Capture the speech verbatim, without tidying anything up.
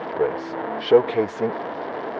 race, showcasing